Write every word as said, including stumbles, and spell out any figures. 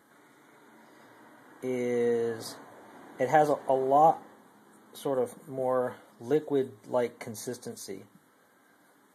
is it has a, a lot sort of more liquid-like consistency.